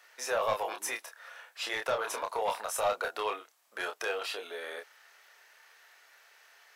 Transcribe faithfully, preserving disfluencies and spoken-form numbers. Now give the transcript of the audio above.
זה הרב ערוצית, שהיא הייתה בעצם מקור ההכנסה הגדול ביותר של